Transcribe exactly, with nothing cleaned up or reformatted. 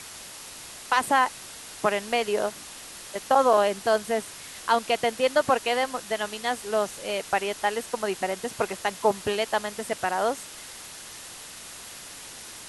pasa por en medio de todo. Entonces, aunque te entiendo por qué de, denominas los eh, parietales como diferentes, porque están completamente separados,